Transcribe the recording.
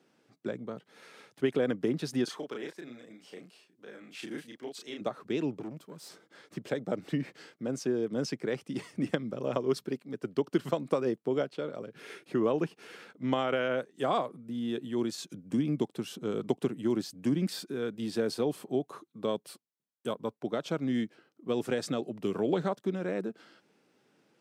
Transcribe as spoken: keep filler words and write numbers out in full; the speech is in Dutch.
blijkbaar. Twee kleine beentjes die is geopereerd in, in Genk bij een chirurg die plots één dag wereldberoemd was. Die blijkbaar nu mensen, mensen krijgt die, die hem bellen. Hallo, spreek met de dokter van Tadej Pogacar. Allee, geweldig. Maar uh, ja, die Joris During, dokter, uh, dokter Joris Durings, uh, die zei zelf ook dat, ja, dat Pogacar nu wel vrij snel op de rollen gaat kunnen rijden.